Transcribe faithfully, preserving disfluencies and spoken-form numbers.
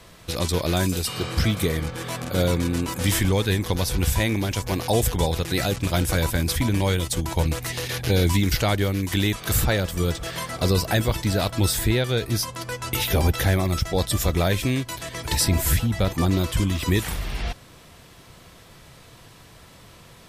Also allein das, das Pre-Game, ähm, wie viele Leute hinkommen, was für eine Fangemeinschaft man aufgebaut hat, die alten Rhein-Fire-Fans, viele neue dazugekommen, äh, wie im Stadion gelebt, gefeiert wird. Also es ist einfach, diese Atmosphäre ist, ich glaube, mit keinem anderen Sport zu vergleichen. Deswegen fiebert man natürlich mit.